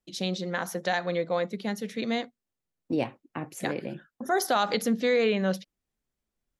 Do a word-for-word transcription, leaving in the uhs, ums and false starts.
change in massive diet when you're going through cancer treatment? Yeah, absolutely. Yeah. First off, it's infuriating those